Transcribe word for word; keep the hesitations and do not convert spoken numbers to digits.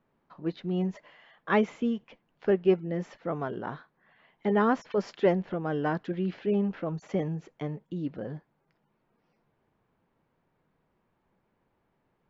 which means I seek forgiveness from Allah and ask for strength from Allah to refrain from sins and evil.